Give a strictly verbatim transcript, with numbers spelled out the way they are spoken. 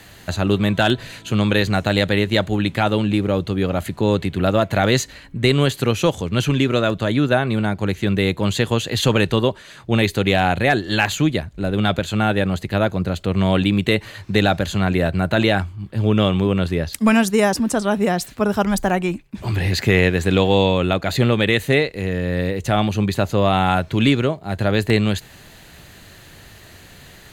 La salud mental. Su nombre es Natalia Pérez y ha publicado un libro autobiográfico titulado A través de nuestros ojos. No es un libro de autoayuda ni una colección de consejos, es sobre todo una historia real, la suya, la de una persona diagnosticada con trastorno límite de la personalidad. Natalia, uno, muy buenos días. Buenos días, muchas gracias por dejarme estar aquí. Hombre, es que desde luego la ocasión lo merece. Eh, echábamos un vistazo a tu libro, A través de nuestros